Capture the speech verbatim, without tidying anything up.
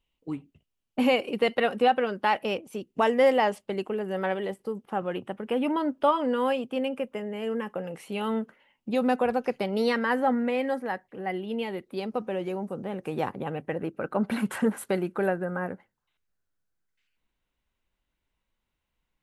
Uy. Y te, pre- te iba a preguntar, eh, sí, ¿cuál de las películas de Marvel es tu favorita? Porque hay un montón, ¿no? Y tienen que tener una conexión. Yo me acuerdo que tenía más o menos la, la línea de tiempo, pero llegó un punto en el que ya, ya me perdí por completo en las películas de Marvel.